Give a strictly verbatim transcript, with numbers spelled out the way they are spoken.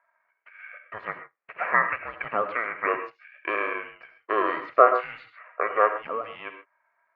Those are perfectly totalitarian friends, and uh, sponsors are not the only